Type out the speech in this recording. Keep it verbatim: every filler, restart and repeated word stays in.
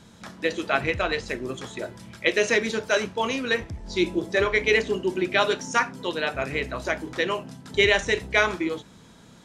de su tarjeta de Seguro Social. Este servicio está disponible si usted lo que quiere es un duplicado exacto de la tarjeta, o sea que usted no quiere hacer cambios